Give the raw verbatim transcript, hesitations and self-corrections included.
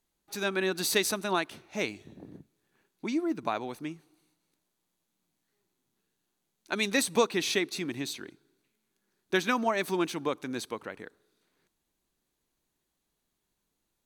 to them and he'll just say something like, hey, will you read the Bible with me? I mean, this book has shaped human history. There's no more influential book than this book right here.